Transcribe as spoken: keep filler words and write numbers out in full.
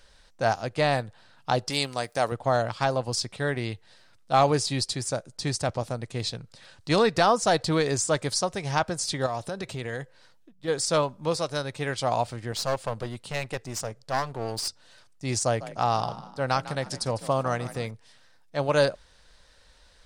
that, again, I deem like that require high level security. I always use two two-step authentication. The only downside to it is like if something happens to your authenticator, so most authenticators are off of your cell phone, but you can't get these like dongles, these like, like um, they're not they're connected, not connected to a phone, to a phone or anything. Or anything. And what a